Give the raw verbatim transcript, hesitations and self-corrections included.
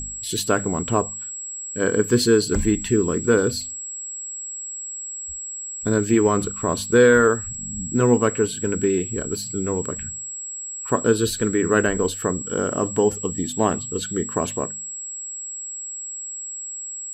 let's just stack them on top. Uh, if this is a V two like this, and then V one's across there, normal vectors is going to be, yeah, this is the normal vector. It's just going to be right angles from uh, of both of these lines. That's going to be a cross product.